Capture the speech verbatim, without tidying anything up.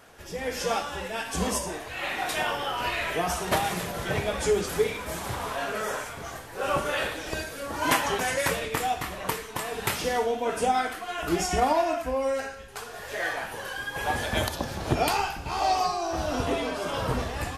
Chair shot from Not Twisted. Across the line, getting up to his feet. Not Twisted setting it up. Gonna hit him in the head with the chair one more time. He's calling for it. Chair down. Ah!